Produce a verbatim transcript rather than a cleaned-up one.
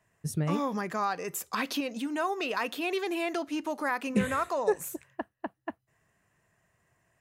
Dismay? Oh my God. It's, I can't, you know me. I can't even handle people cracking their knuckles.